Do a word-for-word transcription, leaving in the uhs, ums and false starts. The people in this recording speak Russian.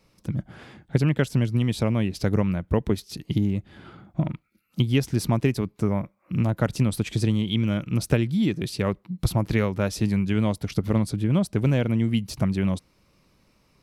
Хотя, мне кажется, между ними все равно есть огромная пропасть. И если смотреть вот на картину с точки зрения именно ностальгии, то есть я вот посмотрел, да, середину девяностых, чтобы вернуться в девяностые, вы, наверное, не увидите там девяностые.